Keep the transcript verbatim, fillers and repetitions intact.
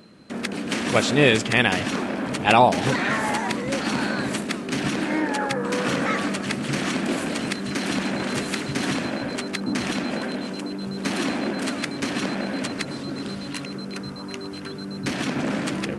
Question is, can I? At all?